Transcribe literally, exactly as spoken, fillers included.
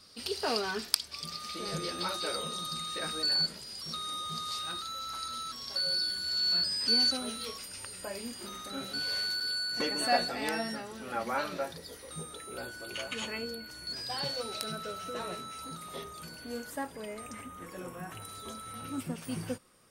Chiquito, ¿va? Sí, había más, pero se arruinaron. ¿Y eso? Sí, también, una banda, gran soldado. Los reyes. Y un sapo, ¿eh? Un sapito.